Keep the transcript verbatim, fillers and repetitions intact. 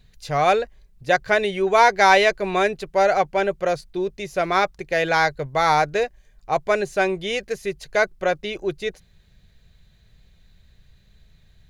छल जखन युवा गायक मंच पर अपन प्रस्तुति समाप्त कयलाक बाद अपन संगीत शिक्षकक प्रति उचित